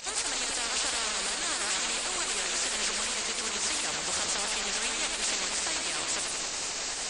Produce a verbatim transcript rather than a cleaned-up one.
الثمانية عشر منارة في أول رئيس للجمهورية التونسية منذ خمسة وعشرين جويلية ألف وتسعمائة وتسعين.